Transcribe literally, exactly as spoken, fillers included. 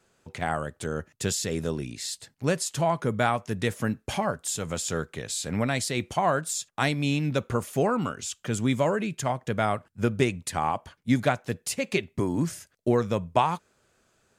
character, to say the least. Let's talk about the different parts of a circus. And when I say parts, I mean the performers, because we've already talked about the big top. You've got the ticket booth or the box